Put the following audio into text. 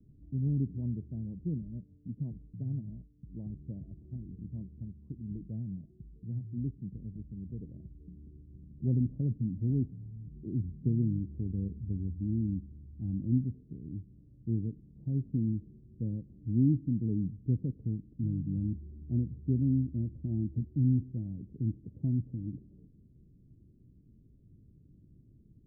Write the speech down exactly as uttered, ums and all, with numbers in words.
in order to understand what's in it, you can't scan it like a, a page. You can't kind of quickly look down it. You have to listen to every single bit of it. What Intelligent Voice is doing for the, the review um, industry is it's taking that reasonably difficult medium and it's giving our clients an insight into the content